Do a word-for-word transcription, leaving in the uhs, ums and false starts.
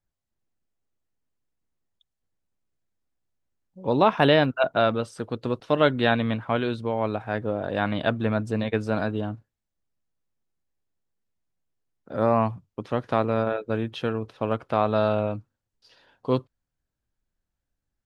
والله حاليا لا، بس كنت بتفرج يعني من حوالي اسبوع ولا حاجه، يعني قبل ما اتزنق الزنقه دي يعني. اه، اتفرجت على ذا ريتشر، واتفرجت على كنت